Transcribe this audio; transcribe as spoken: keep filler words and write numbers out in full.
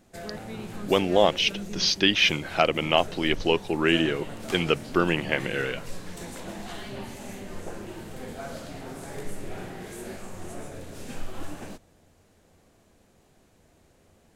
When launched, the station had a monopoly of local radio in the Birmingham area.